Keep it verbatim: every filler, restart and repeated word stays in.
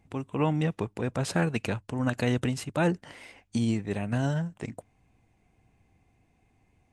por Colombia, pues puede pasar de que vas por una calle principal y de la nada te